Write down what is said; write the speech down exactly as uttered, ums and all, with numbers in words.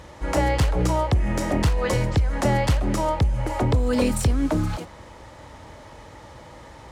Далеко, улетим далеко, улетим.